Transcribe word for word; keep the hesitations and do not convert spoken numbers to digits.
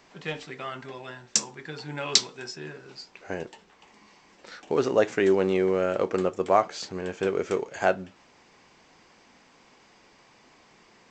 potentially gone to a landfill, because who knows what this is. Right. What was it like for you when you uh, opened up the box? I mean, if it if it had